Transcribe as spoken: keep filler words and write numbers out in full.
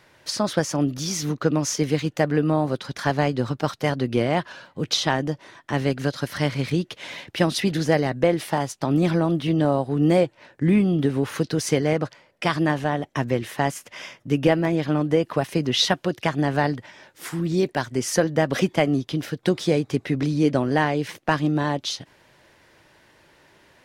cent soixante-dix, vous commencez véritablement votre travail de reporter de guerre au Tchad avec votre frère Éric. Puis ensuite, vous allez à Belfast, en Irlande du Nord, où naît l'une de vos photos célèbres, Carnaval à Belfast. Des gamins irlandais coiffés de chapeaux de carnaval fouillés par des soldats britanniques. Une photo qui a été publiée dans Life, Paris Match.